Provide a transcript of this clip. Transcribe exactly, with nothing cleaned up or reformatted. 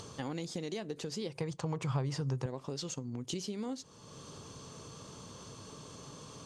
A una ingeniería, de hecho sí, es que he visto muchos avisos de trabajo de esos, son muchísimos.